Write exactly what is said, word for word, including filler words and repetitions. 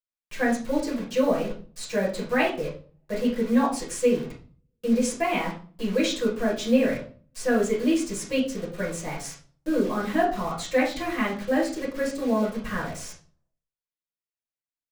transported with joy, strove to break it, but he could not succeed. In despair, he wished to approach near it, so as at least to speak to the princess, who, on her part, stretched her hand close to the crystal wall of the palace.